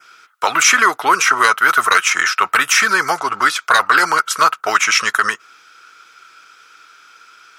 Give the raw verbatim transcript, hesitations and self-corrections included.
Получили уклончивые ответы врачей, что причиной могут быть проблемы с надпочечниками.